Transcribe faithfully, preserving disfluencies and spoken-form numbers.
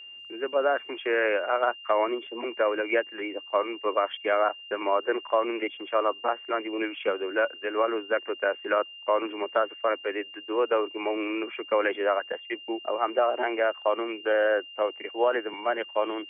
زه به درس کوم چې هغه قوانین چې موږ ته اولویت لري د قانون په بخش کې هغه د مادن قانون دی چې ان شاء الله بحث لاندې ونیول شي او د لوړو زده کړو تحصیلات قانون چې متاسفانه په دې دوه دور کې موږ نشو کولای چې هغه تصویب کړو او همدغه رنګه قانون د تاوتریخوالي د منع قانون